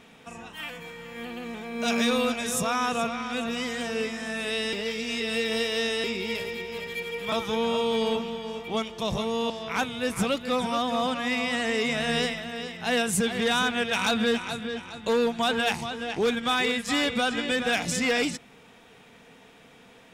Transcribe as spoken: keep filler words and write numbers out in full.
عيوني صارت مليح مظلوم وانقهور على اتركوني يا سفيان العبد وملح والما يجيب الملح شي